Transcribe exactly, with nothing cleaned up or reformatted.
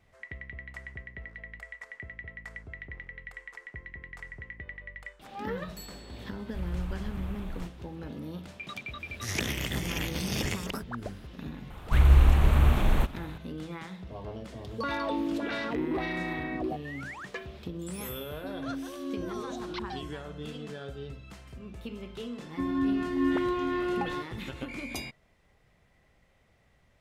เขาเสร็จแล้วเราก็ทำให้มันกลมๆแบบนี้ประมาณนี้นะคะอ่าอย่างนี้นะต่อมาเลยต่อมาทีนี้เนี่ยถึงต้องสัมผัสมีแววดีมีแววดีคิมจะกิ้งเหรอนะกิ้งเหมือนนะ